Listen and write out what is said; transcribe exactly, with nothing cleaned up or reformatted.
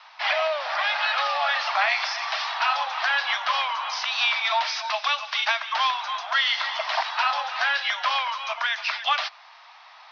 How can you go? C E Os, the wealthy have grown. Read. How can you go? The rich? What?